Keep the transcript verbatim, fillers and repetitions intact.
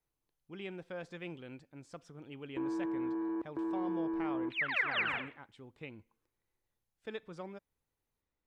William the First of England and subsequently William the Second held far more power in French lands than the actual king. Philip was on the